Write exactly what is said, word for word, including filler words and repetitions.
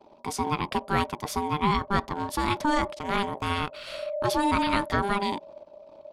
とするなら、結婚相手とするなら、まあ多分そんなに遠いわけじゃないので、まあそんなになんかあんまり